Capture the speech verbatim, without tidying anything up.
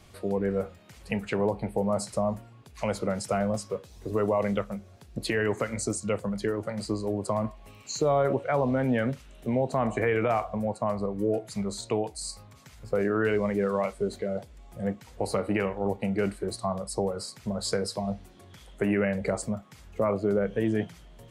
for whatever temperature we're looking for most of the time, unless we're doing stainless, but because we're welding different material thicknesses to different material thicknesses all the time. So with aluminium, the more times you heat it up, the more times it warps and distorts. So you really want to get it right first go. And also if you get it looking good first time, it's always most satisfying for you and the customer. Try to do that easy.